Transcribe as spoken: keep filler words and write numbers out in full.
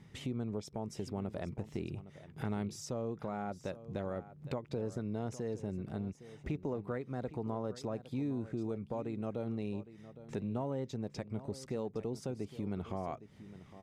human response is one of empathy. And I'm so glad that there are doctors and nurses and, and people of great medical knowledge like you who embody not only the knowledge and the technical skill, but also the human heart.